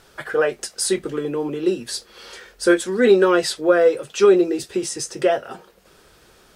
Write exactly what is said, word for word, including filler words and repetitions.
acrylate super glue normally leaves. So it's a really nice way of joining these pieces together